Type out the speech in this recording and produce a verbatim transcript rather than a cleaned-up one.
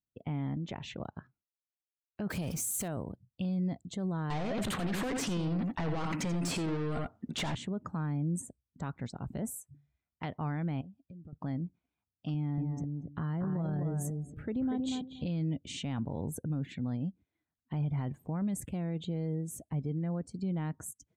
and Joshua. Okay, so in July of twenty fourteen, I walked into Joshua Klein's doctor's office at R M A in Brooklyn, and, and I, was I was pretty, pretty much, much in shambles emotionally. I had had four miscarriages. I didn't know what to do next.